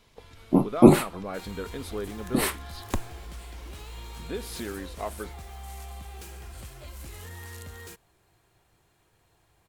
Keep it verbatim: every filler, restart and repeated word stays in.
without compromising their insulating abilities. This series offers